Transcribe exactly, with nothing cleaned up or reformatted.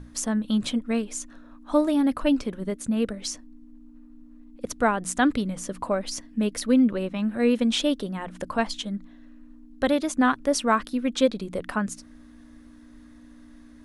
some ancient race, wholly unacquainted with its neighbors. Its broad stumpiness, of course, makes wind-waving or even shaking out of the question, but it is not this rocky rigidity that constitutes